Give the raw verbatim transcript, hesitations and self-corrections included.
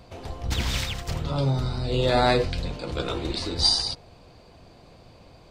Uh, yeah, I think I'm gonna lose this.